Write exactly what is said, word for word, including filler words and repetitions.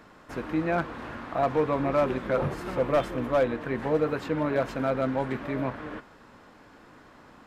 Cetinja, a bodovna razlika sa Brastom dva ili tri boda da ćemo, ja se nadam, objektivno